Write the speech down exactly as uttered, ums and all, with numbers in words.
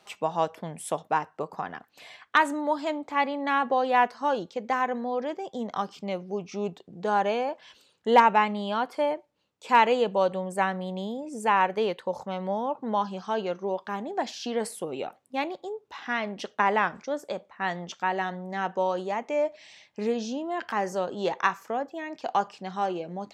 باهاتون صحبت بکنم. از مهمترین نبایدهایی که در مورد این آکنه وجود داره لبنیات، کره بادام زمینی، زرده تخم مرغ، ماهی‌های روغنی و شیر سویا. یعنی این پنج قلم جزء پنج قلم نباید رژیم غذایی افرادی هستند که آکنه‌های